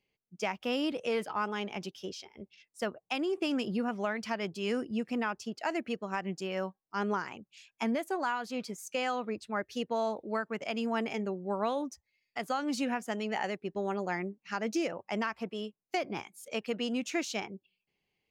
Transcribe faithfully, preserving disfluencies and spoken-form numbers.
decade is online education. So anything that you have learned how to do, you can now teach other people how to do online. And this allows you to scale, reach more people, work with anyone in the world, as long as you have something that other people want to learn how to do. And that could be fitness. It could be nutrition.